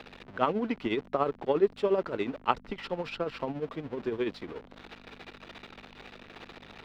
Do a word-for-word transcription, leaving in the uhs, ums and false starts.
গাঙ্গুলিকে তার কলেজ চলাকালীন আর্থিক সমস্যার সম্মুখীন হতে হয়েছিল।